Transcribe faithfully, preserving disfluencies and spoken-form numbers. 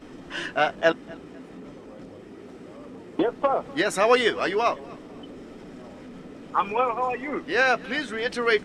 Uh, uh, yes, sir. Yes, how are you? Are you well? I'm well, how are you? Yeah, please reiterate